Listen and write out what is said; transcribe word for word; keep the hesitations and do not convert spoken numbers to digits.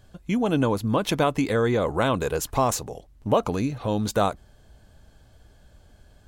You want to know as much about the area around it as possible. Luckily, Homes dot com